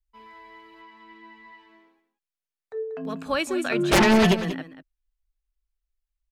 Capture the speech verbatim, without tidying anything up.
While poisons are generally given